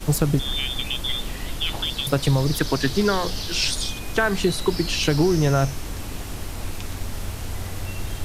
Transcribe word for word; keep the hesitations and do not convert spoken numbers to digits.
No sobie w postaci Mauricio Pochettino. Chciałem się skupić szczególnie na